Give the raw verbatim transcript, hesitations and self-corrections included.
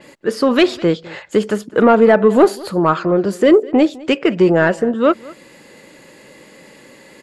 ist so wichtig, sich das immer wieder bewusst zu machen. Und es sind nicht dicke Dinger, es sind wirklich